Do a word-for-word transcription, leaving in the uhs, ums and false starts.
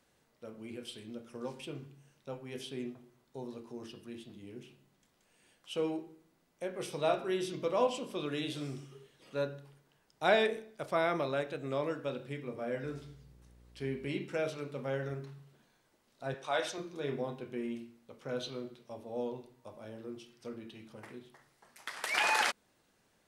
that we have seen, the corruption that we have seen over the course of recent years. So it was for that reason, but also for the reason that I, if I am elected and honoured by the people of Ireland to be President of Ireland, I passionately want to be the President of all of Ireland's thirty-two counties.